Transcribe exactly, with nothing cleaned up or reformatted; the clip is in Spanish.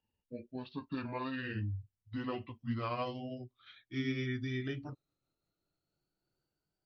un poco este tema de, del autocuidado, eh, de la importancia.